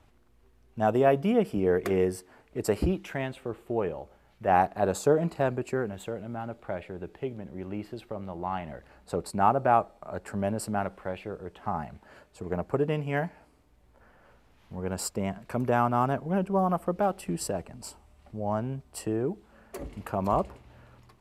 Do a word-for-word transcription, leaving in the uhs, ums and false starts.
Now the idea here is it's a heat transfer foil that at a certain temperature and a certain amount of pressure the pigment releases from the liner. So it's not about a tremendous amount of pressure or time. So we're going to put it in here. We're going to stand, come down on it. We're going to dwell on it for about two seconds. One, two, and come up.